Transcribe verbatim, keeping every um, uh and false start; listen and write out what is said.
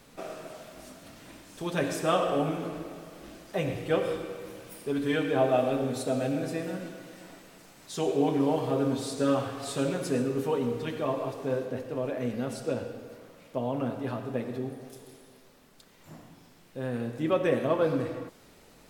To tekster om enker. Det betyr at de hadde allerede mistet mennene sine, så også nå hadde mistet sønnen sin, og du får inntrykk av at dette var det eneste barnet de hadde begge to. De var deler av en